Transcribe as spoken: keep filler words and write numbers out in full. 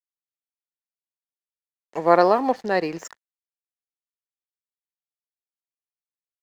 Варламов, Норильск.